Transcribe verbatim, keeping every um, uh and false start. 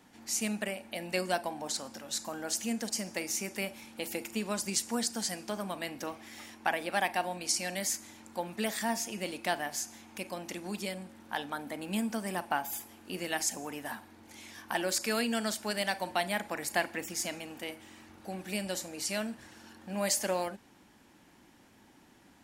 siempre en deuda con vosotros, con los ciento ochenta y siete efectivos dispuestos en todo momento para llevar a cabo misiones complejas y delicadas que contribuyen al mantenimiento de la paz y de la seguridad. A los que hoy no nos pueden acompañar por estar precisamente cumpliendo su misión, nuestro